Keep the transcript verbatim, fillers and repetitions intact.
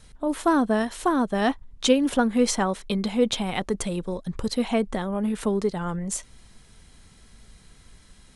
"Oh, father, father!" Jane flung herself into her chair at the table and put her head down on her folded arms.